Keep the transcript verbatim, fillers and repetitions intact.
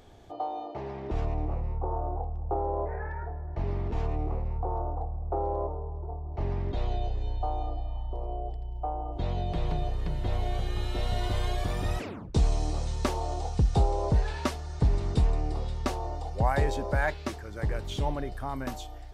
Why is it back? Because I got so many comments